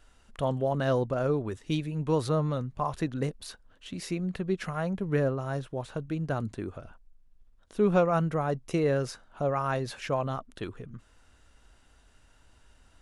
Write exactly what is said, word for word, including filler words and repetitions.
On one elbow, with heaving bosom and parted lips, she seemed to be trying to realize what had been done to her. Through her undried tears, her eyes shone up to him.